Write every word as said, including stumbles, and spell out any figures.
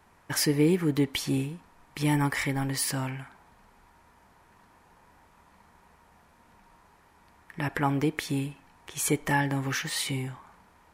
Percevez vos deux pieds bien ancrés dans le sol. La plante des pieds qui s'étale dans vos chaussures.